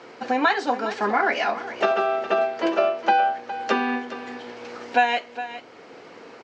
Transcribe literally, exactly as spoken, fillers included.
We might as well go for Mario. But, but